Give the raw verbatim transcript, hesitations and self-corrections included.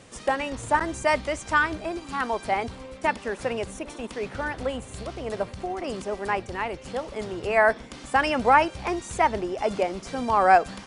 Stunning sunset this time in Hamilton. Temperature sitting at sixty-three currently, slipping into the forties overnight tonight. A chill in the air. Sunny and bright and seventy again tomorrow.